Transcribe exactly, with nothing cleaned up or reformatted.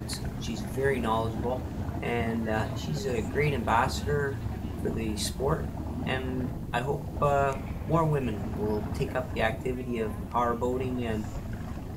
She's very knowledgeable, and uh, she's a great ambassador for the sport, and I hope uh, more women will take up the activity of powerboating and